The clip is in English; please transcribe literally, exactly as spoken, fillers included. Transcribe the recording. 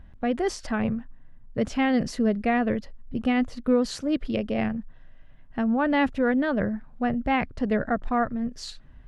By this time, the tenants who had gathered began to grow sleepy again, and one after another went back to their apartments.